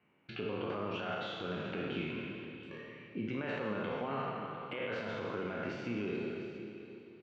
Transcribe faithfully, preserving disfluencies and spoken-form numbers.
και πορτοκαλουζάς στον επιτοκίο. Οι τιμές των μετοχών έπεσαν στο χρηματιστήριο